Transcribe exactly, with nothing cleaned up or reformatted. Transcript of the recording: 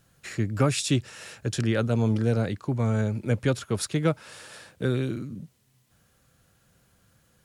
gości, czyli Adama Millera i Kubę Piotrkowskiego.